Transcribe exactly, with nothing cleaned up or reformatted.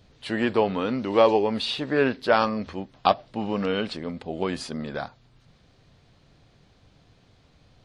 주기도문 누가복음 십일 장 앞부분을 지금 보고 있습니다.